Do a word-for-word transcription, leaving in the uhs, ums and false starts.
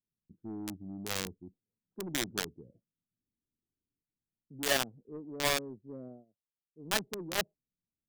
theories and analysis. It's going to be a great day. Yeah, it was. Uh, it was nice to say yes